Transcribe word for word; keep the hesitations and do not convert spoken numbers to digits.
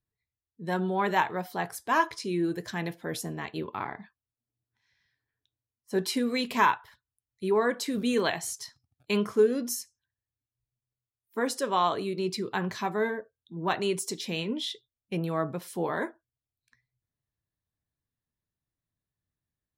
the more that reflects back to you the kind of person that you are. So to recap, your to-be list includes, first of all, you need to uncover what needs to change in your before.